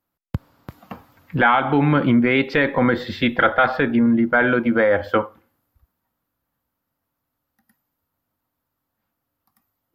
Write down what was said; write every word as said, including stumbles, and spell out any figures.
L'album invece è come se si trattasse di un livello diverso.